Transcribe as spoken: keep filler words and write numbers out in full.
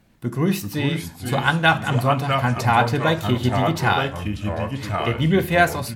Begrüßt Sie zur Andacht am Sonntag Kantate bei Kirche Digital. Der Bibelvers aus